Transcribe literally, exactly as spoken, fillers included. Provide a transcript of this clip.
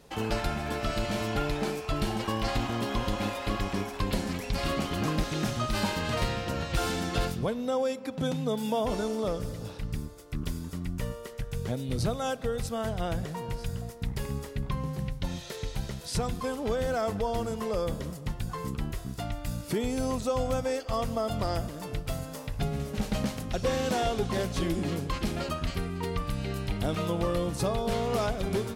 When I wake up in the morning, love, and the sunlight burns my eyes, something without warning, love, feels so heavy on my mind. And then I look at you, and the world's alright with